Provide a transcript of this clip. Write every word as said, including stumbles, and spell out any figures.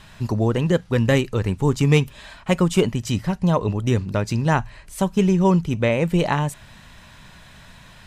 của bố đánh đập gần đây ở thành phố Hồ Chí Minh. Hai câu chuyện thì chỉ khác nhau ở một điểm, đó chính là sau khi ly hôn thì bé vê a